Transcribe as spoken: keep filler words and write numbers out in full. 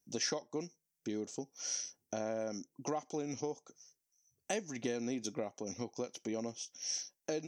The shotgun, beautiful. Um, grappling hook. Every game needs a grappling hook, let's be honest. And